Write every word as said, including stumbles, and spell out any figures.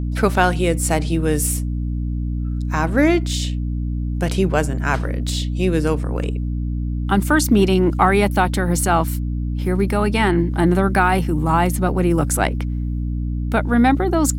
profile, he had said he was average, but he wasn't average. He was overweight. On first meeting, Aria thought to herself, here we go again, another guy who lies about what he looks like. But remember those